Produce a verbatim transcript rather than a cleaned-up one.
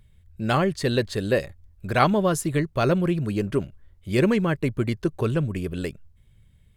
நாள் செல்லச் செல்ல, கிராமவாசிகள் பலமுறை முயன்றும் எருமை மாட்டைப் பிடித்துக் கொல்ல முடியவில்லை.